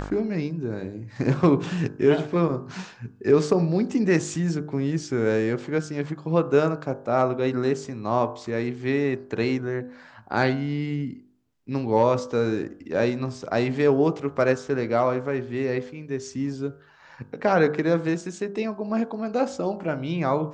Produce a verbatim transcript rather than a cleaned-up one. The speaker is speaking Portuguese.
filme ainda. hein? Eu, eu, tipo, eu sou muito indeciso com isso, velho. Eu fico assim, eu fico rodando o catálogo, aí lê sinopse, aí vê trailer, aí não gosta, aí, não, aí vê outro, parece ser legal, aí vai ver, aí fica indeciso. Cara, eu queria ver se você tem alguma recomendação pra mim, algo